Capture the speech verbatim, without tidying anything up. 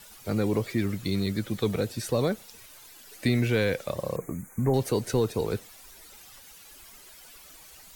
na neurochirurgii niekde tuto v Bratislave. S tým, že uh, bolo cel, celotelové